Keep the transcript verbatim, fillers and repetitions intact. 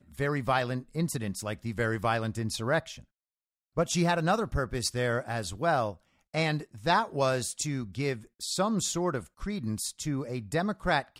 very violent incidents like the very violent insurrection. But she had another purpose there as well, and that was to give some sort of credence to a Democrat